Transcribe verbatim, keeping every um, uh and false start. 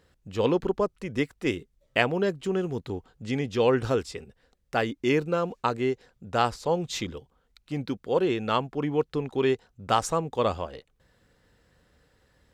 জলপ্রপাতটি দেখতে এমন একজনের মতো, যিনি জল ঢালছেন। তাই এর নাম আগে ‘দা সং’ ছিল, কিন্তু পরে নাম পরিবর্তন করে ‘দাসাম’ করা হয়।